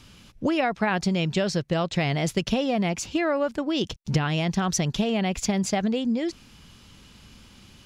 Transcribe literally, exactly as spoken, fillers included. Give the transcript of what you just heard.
We are proud to name Joseph Beltran as the K N X Hero of the Week. Diane Thompson, K N X ten seventy News.